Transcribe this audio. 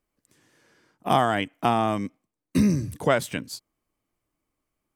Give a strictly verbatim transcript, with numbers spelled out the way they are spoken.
All right. Um, questions.